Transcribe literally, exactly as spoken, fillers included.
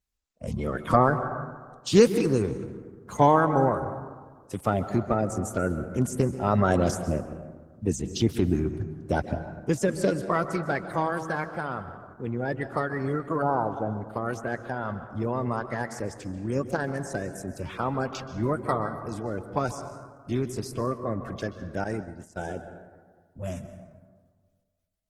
And your car? Jiffy Lube. Car more. To find coupons and start an instant online estimate, visit jiffy lube dot com. This episode is brought to you by cars dot com. When you add your car to your garage on cars dot com, you'll unlock access to real-time insights into how much your car is worth, plus view its historical and projected value to decide when